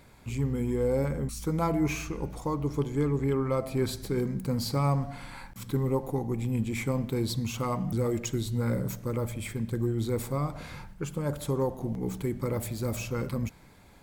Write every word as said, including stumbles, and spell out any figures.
Widzimy je. Scenariusz obchodów od wielu, wielu lat jest ten sam. W tym roku o godzinie dziesiątej jest msza za ojczyznę w parafii świętego Józefa. Zresztą jak co roku, bo w tej parafii zawsze tam